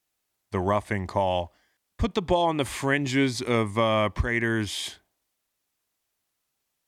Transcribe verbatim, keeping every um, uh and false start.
the roughing call put the ball on the fringes of uh, Prater's